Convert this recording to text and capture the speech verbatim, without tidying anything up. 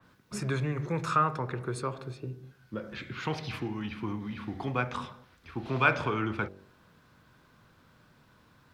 C'est devenu une contrainte en quelque sorte aussi. Bah, je, je pense qu'il faut, il faut, il faut combattre. Il faut combattre le fait.